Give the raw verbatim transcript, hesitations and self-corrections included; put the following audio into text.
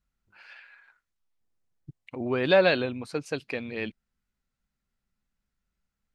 ولا لا لا المسلسل كان